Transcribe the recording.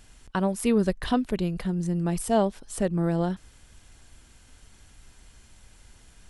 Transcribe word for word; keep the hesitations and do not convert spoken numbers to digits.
I don't see where the comforting comes in myself, said Marilla.